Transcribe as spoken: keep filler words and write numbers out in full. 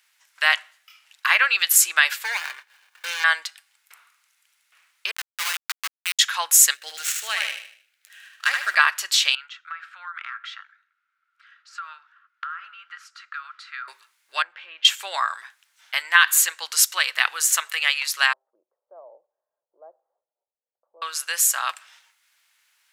that I don't even see my form, and it's going to a page called Simple Display. I forgot to change my form action. So I need this to go to one page form and not Simple Display. That was something I used last week. So let's close this up.